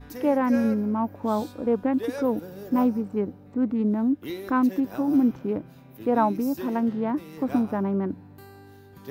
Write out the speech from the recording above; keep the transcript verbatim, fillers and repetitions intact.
केरानिनि मावख'आव रेबगान्थिखौ नायबिजिर जुदि नों काउन्टिखौ मिन्थियो जेराव बे फालांगिया फसंजानायमोन।